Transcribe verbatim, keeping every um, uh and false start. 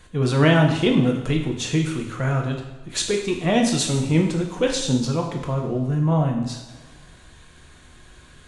It was around him that the people chiefly crowded, expecting answers from him to the questions that occupied all their minds.